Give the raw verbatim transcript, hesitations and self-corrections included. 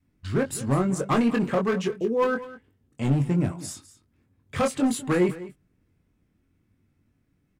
drips, runs, uneven coverage, or anything else. Custom Spray